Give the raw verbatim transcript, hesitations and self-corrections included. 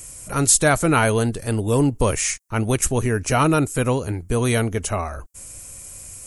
on Staffen Island, and Lone Bush, on which we'll hear John on fiddle and Billy on guitar.